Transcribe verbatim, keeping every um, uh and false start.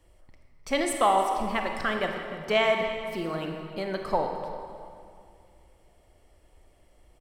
Tennis balls can have a kind of dead feeling in the cold.